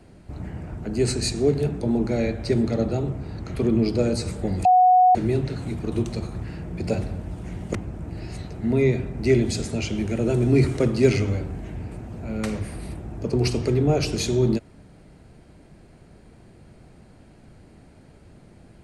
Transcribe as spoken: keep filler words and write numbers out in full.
Одесса сегодня помогает тем городам, которые нуждаются в помощи, в медикаментах и продуктах питания. Мы делимся с нашими городами, мы их поддерживаем, потому что понимаю, что сегодня